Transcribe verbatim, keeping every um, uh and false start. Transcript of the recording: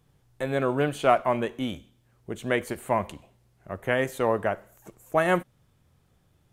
and then a rim shot on the E, which makes it funky. Okay, so I got flam,